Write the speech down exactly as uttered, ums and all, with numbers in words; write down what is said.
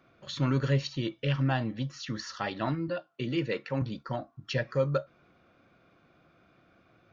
sont le greffier Hermann Witsius Ryland et l'évêque anglican Jacob